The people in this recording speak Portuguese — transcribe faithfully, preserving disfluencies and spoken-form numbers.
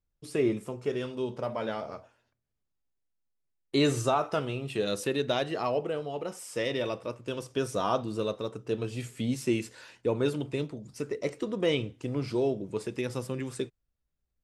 Não sei, eles estão querendo trabalhar. Exatamente, a seriedade, a obra é uma obra séria, ela trata temas pesados, ela trata temas difíceis, e ao mesmo tempo, você tem- é que tudo bem que no jogo você tem a sensação de você